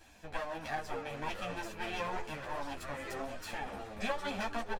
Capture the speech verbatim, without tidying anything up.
billing as of me making this video in early twenty twenty-two. The only hiccup